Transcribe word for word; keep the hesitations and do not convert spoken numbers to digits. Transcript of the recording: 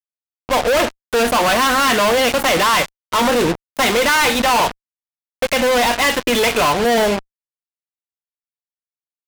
บอกโอ๊ยเกินสองร้อยห้าห้าน้องยังไงก็ใส่ได้เอามาถึงใส่ไม่ได้อีดอกกระเทยแอปแอดจะกินเล็กหรองง